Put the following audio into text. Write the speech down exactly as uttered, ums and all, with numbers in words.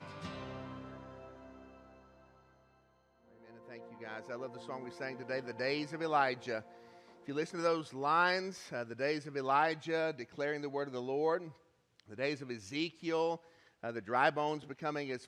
Thank you, guys. I love the song we sang today, The Days of Elijah. If you listen to those lines, uh, the days of Elijah, declaring the word of the Lord, the days of Ezekiel, uh, the dry bones becoming as